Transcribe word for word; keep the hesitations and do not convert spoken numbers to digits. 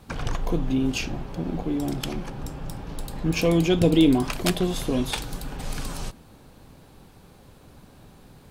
Codincio, proprio un coglione, insomma. Non ce l'avevo già da prima, quanto sono stronzo.